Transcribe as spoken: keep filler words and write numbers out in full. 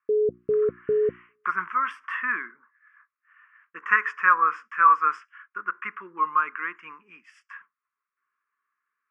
Because in verse two, the text tell us, tells us that the people were migrating east.